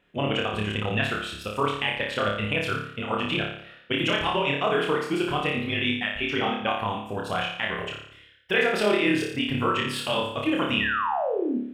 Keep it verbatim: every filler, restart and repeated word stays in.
one of which I thought was interesting called Nesters. It's the first ag tech startup enhancer in Argentina. But you can join Pablo and others for exclusive content and community at patreon.com forward slash agriculture. Today's episode is the convergence of a few different themes.